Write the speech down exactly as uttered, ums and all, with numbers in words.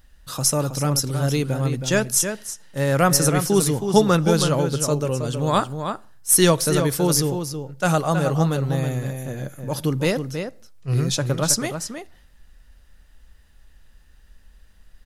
خسارة رامز الغريبة أمام الجيتس. رامز إذا بيفوزوا هم من بيرجعوا بتصدروا المجموعة. سيوكس إذا بيفوزوا انتهى الأمر هم من بأخذوا البيت بشكل رسمي.